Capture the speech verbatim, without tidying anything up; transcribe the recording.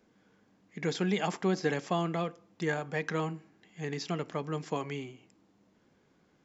it was only afterwards that I found out their background and it's not a problem for me